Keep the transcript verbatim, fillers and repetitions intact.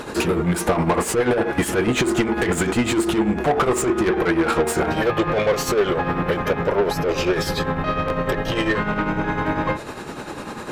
местам Марселя, историческим, экзотическим, по красоте проехался. Еду по Марселю, это просто жесть. Такие